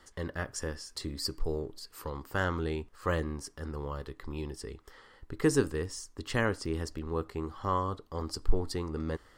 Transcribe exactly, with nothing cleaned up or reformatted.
and access to support from family, friends, and the wider community. Because of this, the charity has been working hard on supporting the men-